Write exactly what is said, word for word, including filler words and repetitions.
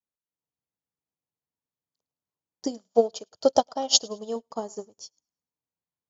Ты, волчик, кто такая, чтобы мне указывать?